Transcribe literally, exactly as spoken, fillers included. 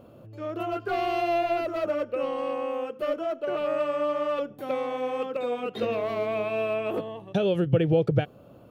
Hello, everybody. Welcome back.